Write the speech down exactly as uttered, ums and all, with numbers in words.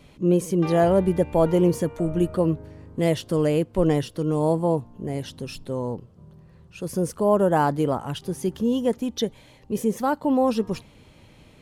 Mislim, želela bih da podelim sa publikom nešto lepo, nešto novo, nešto što, što sam skoro radila. A što se knjiga tiče, mislim, svako može, pošto